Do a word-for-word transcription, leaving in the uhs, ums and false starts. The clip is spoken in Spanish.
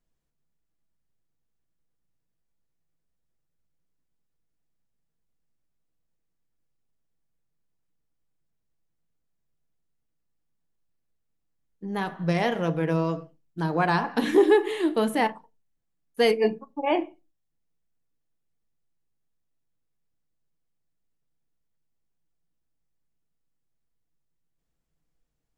Na, berro, pero naguará. O sea, se dio el papel.